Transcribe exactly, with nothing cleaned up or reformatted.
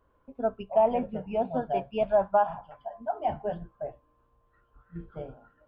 Tropicales lluviosos de tierras bajas. No me acuerdo, pero dice...